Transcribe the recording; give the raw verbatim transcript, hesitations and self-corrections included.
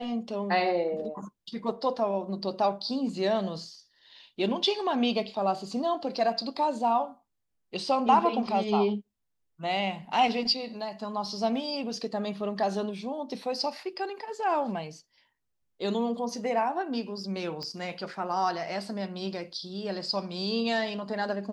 É, então, É, ficou total, no total quinze anos. E eu não tinha uma amiga que falasse assim, não, porque era tudo casal. Eu só andava com casal, entendi. né? Aí a gente, né, tem os nossos amigos que também foram casando junto e foi só ficando em casal, mas eu não considerava amigos meus, né? Que eu falo, olha, essa minha amiga aqui, ela é só minha e não tem nada a ver com